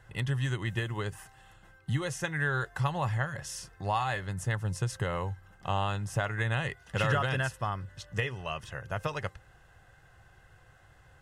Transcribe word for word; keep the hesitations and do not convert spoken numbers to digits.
interview that we did with U S Senator Kamala Harris live in San Francisco on Saturday night at she our event. She dropped an F-bomb. They loved her. That felt like a